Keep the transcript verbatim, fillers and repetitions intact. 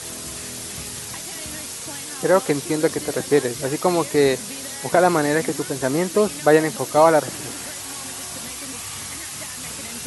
Creo que entiendo a qué te refieres, así como que busca la manera que tus pensamientos vayan enfocados a la respuesta.